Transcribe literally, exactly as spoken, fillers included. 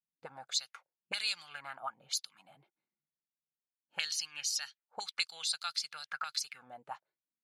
ja riemullinen onnistuminen. Helsingissä huhtikuussa kaksituhattakaksikymmentä